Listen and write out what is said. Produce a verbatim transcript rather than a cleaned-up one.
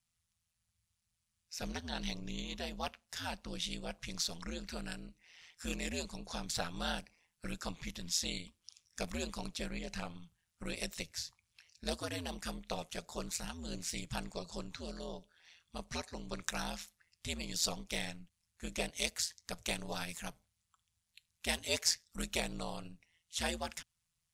สำนักงานแห่งนี้ได้วัดค่าตัวชี้วัดเพียงสองเรื่องเท่านั้นคือในเรื่องของความสามารถหรือ competency กับเรื่องของจริยธรรมหรือ ethics แล้วก็ได้นำคำตอบจากคน สามหมื่นสี่พัน กว่าคนทั่วโลกมาพลอตลงบนกราฟที่มีอยู่สองแกนคือแกน x กับแกน y ครับแกน x หรือแกนนอนใช้วัด